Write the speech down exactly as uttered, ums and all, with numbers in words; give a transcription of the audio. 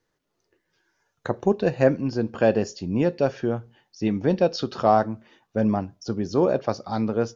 Kaputte Hemden sind prädestiniert dafür, sie im Winter zu tragen, wenn man sowieso etwas anderes